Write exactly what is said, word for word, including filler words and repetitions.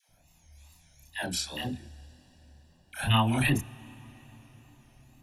Absolutely. And I'll look at